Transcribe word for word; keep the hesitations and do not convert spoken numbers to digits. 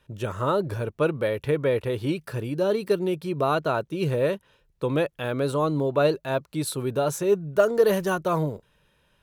जहाँ घर पर बैठे बैठे ही खरीदारी करने की बात आती है तो मैं ऐमेज़ॉन मोबाइल ऐप की सुविधा से दंग रह जाता हूँ।